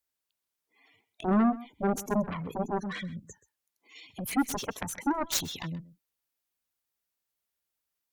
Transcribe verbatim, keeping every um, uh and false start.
Emma nimmt den Ball in ihre Hand. Er fühlt sich etwas knatschig an.